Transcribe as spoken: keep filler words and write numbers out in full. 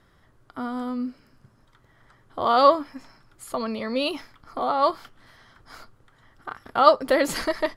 Um, hello? Someone near me? Hello? Oh, there's